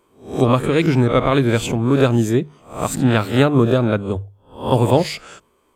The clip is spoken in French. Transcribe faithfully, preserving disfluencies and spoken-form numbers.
Vous remarquerez que je n'ai pas parlé de version modernisée, parce qu'il n'y a rien de moderne là-dedans. En revanche,